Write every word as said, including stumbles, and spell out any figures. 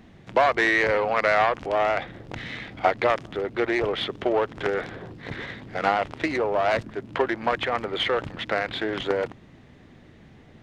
Bobby uh, went out, why, I got a good deal of support, uh, and I feel like that pretty much under the circumstances that